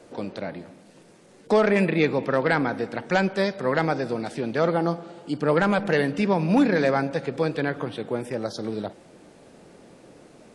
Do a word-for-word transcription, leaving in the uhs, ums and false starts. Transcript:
contrario. Corren riesgo programas de trasplantes, programas de donación de órganos y programas preventivos muy relevantes que pueden tener consecuencias en la salud de la población.